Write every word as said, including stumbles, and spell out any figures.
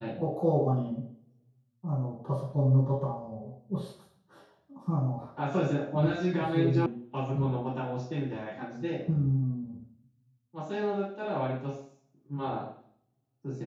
はい。こう交互に、あの、パソコンのボタンを押す、あの、あ、そうですね。同じ画面上、そういう、パソコンのボタンを押してみたいな感じで、うん、まあそういうのだったら割とす、まあ、そうです